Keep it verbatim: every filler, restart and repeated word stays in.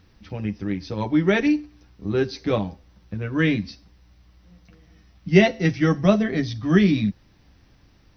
twenty-three. So are we ready? Let's go. And it reads, "Yet if your brother is grieved